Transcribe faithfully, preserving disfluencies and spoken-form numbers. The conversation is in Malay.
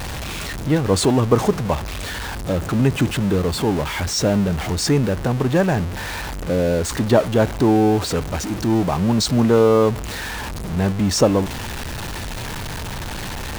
Ya, Rasulullah berkhutbah. Uh, kemudian cucunda Rasulullah Hasan dan Husain datang berjalan. Uh, sekejap jatuh, selepas itu bangun semula. Nabi sallallahu